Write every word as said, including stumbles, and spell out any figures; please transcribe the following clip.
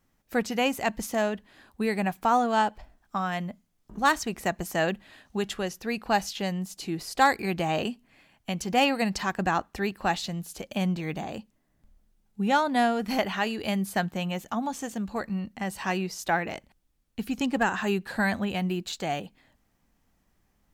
For today's episode, we are going to follow up on last week's episode, which was three questions to start your day. And today we're going to talk about three questions to end your day. We all know that how you end something is almost as important as how you start it. If you think about how you currently end each day,